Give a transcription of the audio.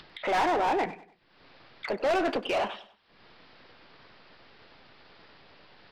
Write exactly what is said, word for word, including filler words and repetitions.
Claro, vale. Con todo lo que tú quieras.